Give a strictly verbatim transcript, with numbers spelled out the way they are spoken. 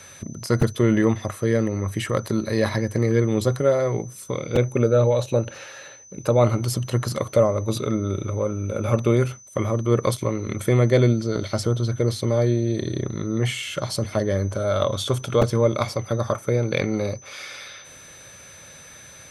بتذاكر طول اليوم حرفيا، ومفيش وقت لأي حاجة تانية غير المذاكرة. وغير كل ده هو أصلا طبعا هندسة بتركز أكتر على جزء اللي هو ال- الهاردوير. فالهاردوير أصلا في مجال ال- الحاسبات والذكاء الاصطناعي مش أحسن حاجة. يعني أنت السوفت دلوقتي هو الأحسن حاجة حرفيا، لأن